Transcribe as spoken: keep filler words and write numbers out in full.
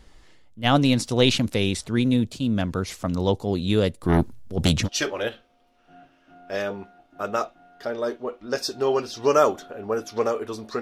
Now in the installation phase, three new team members from the local U E D group will be joined. Chip on it, um, and that kind of like what lets it know when it's run out, and when it's run out, it doesn't print.